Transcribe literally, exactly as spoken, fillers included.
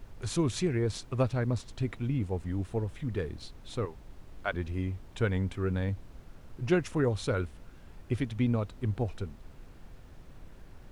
So serious that I must take leave of you for a few days. So, added he, turning to Renée, judge for yourself if it be not important.